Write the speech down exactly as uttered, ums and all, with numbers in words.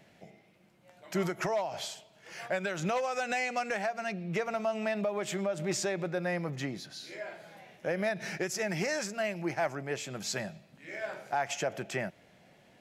Through the cross. And there's no other name under heaven given among men by which we must be saved but the name of Jesus. Yes. Amen. It's in His name we have remission of sin. Yes. Acts chapter ten.